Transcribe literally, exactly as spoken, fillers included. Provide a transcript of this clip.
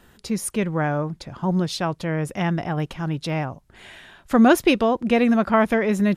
to Skid Row, to homeless shelters, and the L A County Jail. For most people, getting the MacArthur is an